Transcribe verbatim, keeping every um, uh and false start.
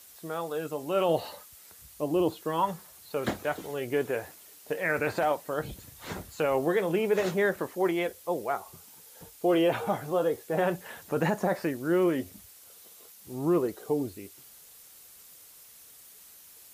Smell is a little, a little strong, so it's definitely good to, to air this out first. So we're gonna leave it in here for forty-eight, oh wow, forty-eight hours, let it expand, but that's actually really, really cozy.